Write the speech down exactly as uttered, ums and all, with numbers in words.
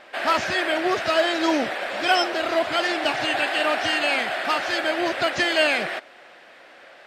Así me gusta, Edu. Grande Roca Linda. Así te quiero, Chile. Así me gusta, Chile.